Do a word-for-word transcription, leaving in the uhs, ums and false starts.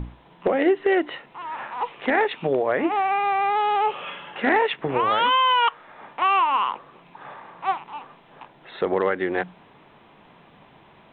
What is it? Cash boy? Cash boy? So what do I do now?